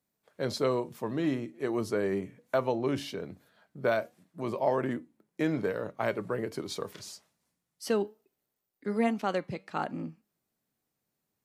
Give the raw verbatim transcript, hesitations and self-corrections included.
And so for me, it was a evolution that was already in there. I had to bring it to the surface. So your grandfather picked cotton.